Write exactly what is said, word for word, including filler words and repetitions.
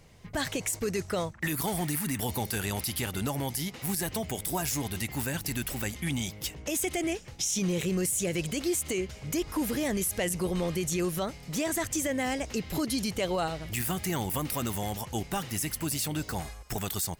Parc Expo de Caen. Le grand rendez-vous des brocanteurs et antiquaires de Normandie vous attend pour trois jours de découvertes et de trouvailles uniques. Et cette année, Chiner rime aussi avec déguster. Découvrez un espace gourmand dédié aux vins, bières artisanales et produits du terroir. Du vingt et un au vingt-trois novembre au Parc des Expositions de Caen. Pour votre santé.